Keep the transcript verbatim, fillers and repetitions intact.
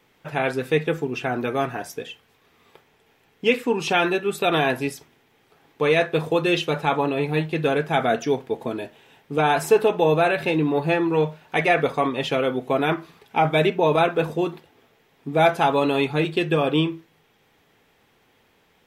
طرز فکر فروشندگان هستش. یک فروشنده دوستان عزیز باید به خودش و توانایی هایی که داره توجه بکنه و سه تا باور خیلی مهم رو اگر بخوام اشاره بکنم، اولی باور به خود و توانایی هایی که داریم،